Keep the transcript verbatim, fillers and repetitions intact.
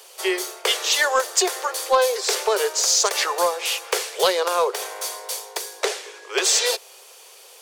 Each year a different place, but it's such a rush playing out this year.